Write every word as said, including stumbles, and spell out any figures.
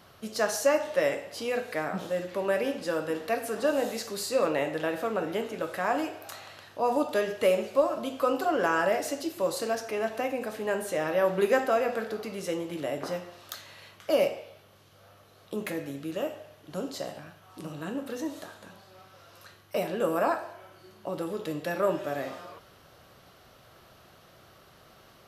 diciassette circa del pomeriggio del terzo giorno di discussione della riforma degli enti locali ho avuto il tempo di controllare se ci fosse la scheda tecnico-finanziaria obbligatoria per tutti i disegni di legge e, incredibile, non c'era, non l'hanno presentata. E allora ho dovuto interrompere